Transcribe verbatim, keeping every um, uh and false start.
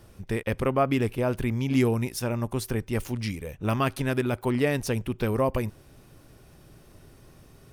È probabile che altri milioni saranno costretti a fuggire. La macchina dell'accoglienza in tutta Europa